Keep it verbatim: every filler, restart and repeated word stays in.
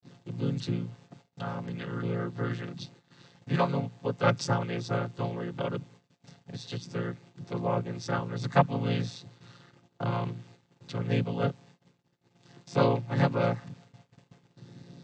Ubuntu um, in the earlier versions. If you don't know what that sound is, uh, don't worry about it. It's just their the login sound. There's a couple of ways um, to enable it. So I have a